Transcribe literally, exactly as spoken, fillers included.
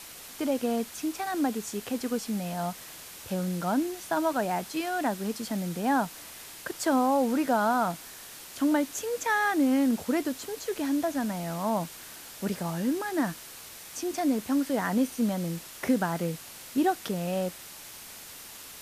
들에게 칭찬 한마디씩 해주고 싶네요. 배운 건 써먹어야죠 라고 해주셨는데요. 그쵸, 우리가 정말 칭찬은 고래도 춤추게 한다잖아요. 우리가 얼마나 칭찬을 평소에 안 했으면 그 말을 이렇게